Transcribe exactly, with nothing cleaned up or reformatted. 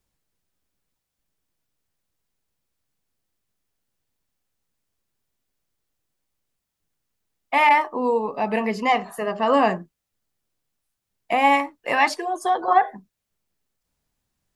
É, o, a Branca de Neve que você tá falando? É, eu acho que lançou agora.